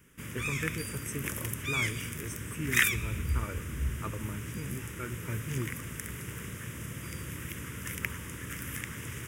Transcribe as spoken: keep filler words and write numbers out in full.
Der komplette Verzicht auf Fleisch ist viel zu radikal, aber manchen nicht radikal genug.